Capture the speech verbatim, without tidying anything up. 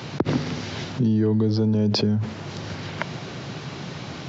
йога занятия